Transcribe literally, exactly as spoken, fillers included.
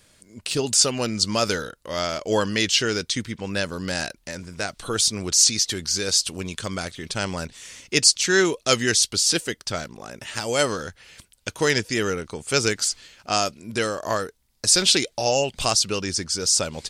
killed someone's mother uh, or made sure that two people never met and that that person would cease to exist when you come back to your timeline. It's true of your specific timeline. However, according to theoretical physics, uh, there are essentially all possibilities exist simultaneously.